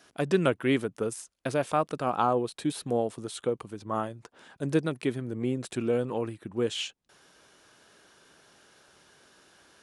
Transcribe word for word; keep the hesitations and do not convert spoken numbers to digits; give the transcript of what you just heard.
I did not grieve at this, as I felt that our hour was too small for the scope of his mind, and did not give him the means to learn all he could wish.